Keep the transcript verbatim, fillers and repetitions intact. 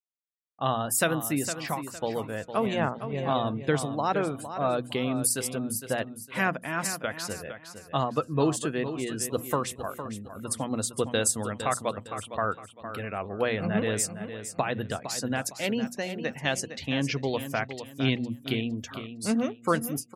Uh, Seventh Sea is chock full of it. Oh yeah. Oh, yeah. Um, there's a lot of uh, game systems that have aspects of it, uh, but most of it is the first part. And that's why I'm going to split this, and we're going to talk about the first part, get it out of the way, and that is buy the dice. And that's anything that has a tangible effect in game terms. Mm-hmm. For instance,